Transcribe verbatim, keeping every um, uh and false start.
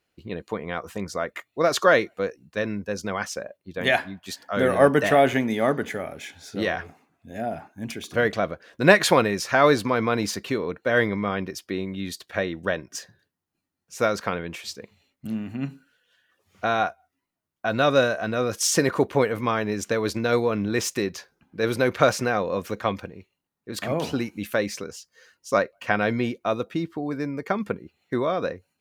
you know, pointing out things like, well, that's great, but then there's no asset. You don't, yeah. you just own They're arbitraging debt. the arbitrage. So, yeah. Yeah. Interesting. Very clever. The next one is, how is my money secured? Bearing in mind it's being used to pay rent. So that was kind of interesting. Mm-hmm. Uh, another, another cynical point of mine is there was no one listed. There was no personnel of the company. It was completely oh. faceless. It's like, can I meet other people within the company? Who are they?